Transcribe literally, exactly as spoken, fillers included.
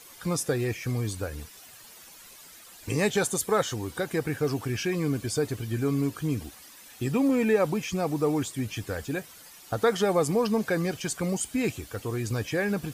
к настоящему изданию. Меня часто спрашивают, как я прихожу к решению написать определенную книгу, и думаю ли обычно об удовольствии читателя, а также о возможном коммерческом успехе, который изначально предполагается